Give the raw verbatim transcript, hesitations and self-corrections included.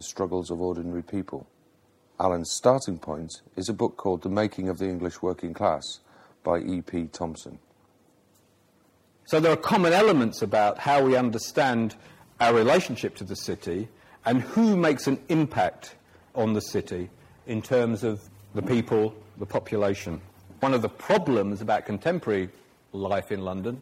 Struggles of Ordinary People. Alan's starting point is a book called The Making of the English Working Class by E P Thompson. So there are common elements about how we understand our relationship to the city and who makes an impact on the city in terms of the people, the population. One of the problems about contemporary life in London